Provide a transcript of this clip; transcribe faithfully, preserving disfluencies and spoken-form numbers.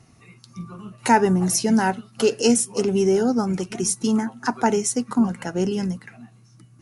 Cabe mencionar que es el video donde Cristina aparece con el cabello negro.